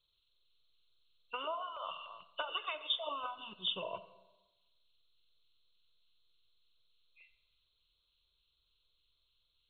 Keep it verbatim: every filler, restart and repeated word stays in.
哦，那那还不错啊，那还不错。